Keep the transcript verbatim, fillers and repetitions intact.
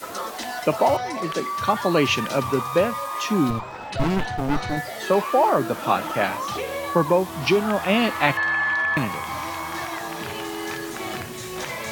The following is a compilation of the best two so far of the podcast for both general and academic candidates.